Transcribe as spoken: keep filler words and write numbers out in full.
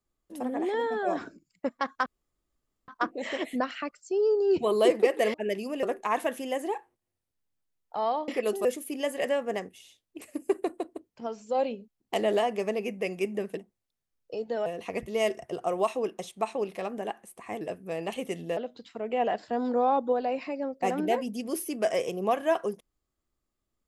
اتفرج على حاجه لا رعب. ضحكتيني. والله بجد انا انا اليوم اللي اتفرجت- عارفه الفيل الازرق، اه لكن لو اتفرج- اشوف الفيل الازرق ده ما بنامش. تهزري. انا لا جبانه جدا جدا في ايه ده؟ الحاجات اللي هي الارواح والاشباح والكلام ده، لا استحاله من ناحيه ولا بتتفرجي على افلام رعب ولا اي حاجه من الكلام ده؟ الاجنبي دي. بصي بقى يعني مره قلت